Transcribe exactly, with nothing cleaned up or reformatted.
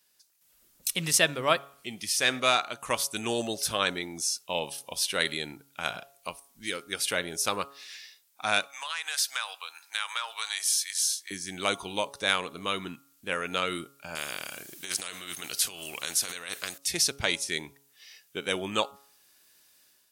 In December, right? In December, across the normal timings of Australian uh, of the, the Australian summer, uh, minus Melbourne. Now, Melbourne is, is is in local lockdown at the moment. There are no uh, there's no movement at all, and so they're anticipating that there will not